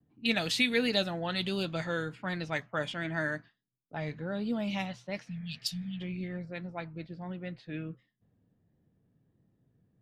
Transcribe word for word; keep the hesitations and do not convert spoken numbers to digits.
You know, she really doesn't want to do it, but her friend is like pressuring her, like, girl, you ain't had sex in like two hundred years. And it's like, bitch, it's only been two.